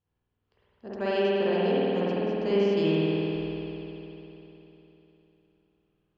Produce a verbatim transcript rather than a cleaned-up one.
На твоей стороне одиннадцатая серия.